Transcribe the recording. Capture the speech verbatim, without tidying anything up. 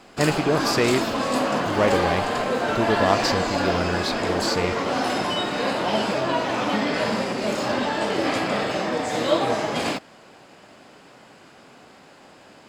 And if you don't save right away, Google Docs and P D Learners will save.